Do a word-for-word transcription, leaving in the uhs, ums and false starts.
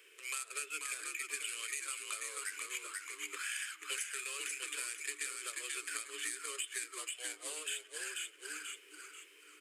معرض تهدید جانی هم قرار گرفتند. مشکلات متعددی از لحاظ تغذیه داشته و ماهاش